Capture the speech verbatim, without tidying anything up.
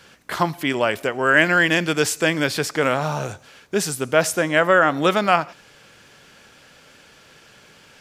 comfy life, that we're entering into this thing that's just going to, oh, this is the best thing ever. I'm living the...